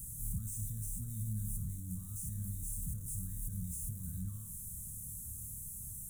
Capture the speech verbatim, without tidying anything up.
I suggest leaving them for being last enemies to kill to make them despawn and not